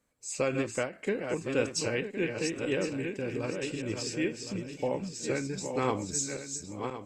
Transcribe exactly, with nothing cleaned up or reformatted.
Seine Werke unterzeichnete er mit der latinisierten Form seines Namens.